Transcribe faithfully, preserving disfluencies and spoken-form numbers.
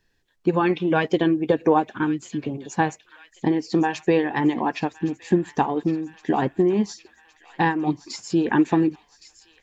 die wollen die Leute dann wieder dort ansiedeln. Das heißt, wenn jetzt zum Beispiel eine Ortschaft mit fünftausend Leuten ist ähm, und sie anfangen,